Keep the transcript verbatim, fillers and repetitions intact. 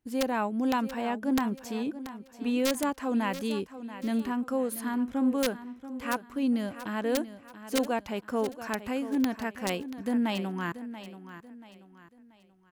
जेराव मुलाम्फाया गोनांथि, बेयो जाथावना दि नोंथांखौ सानफ्रोमबो थाब फैनो आरो जौगाथायखौ खारथाइ होनो थाखाय दोननाय नङा।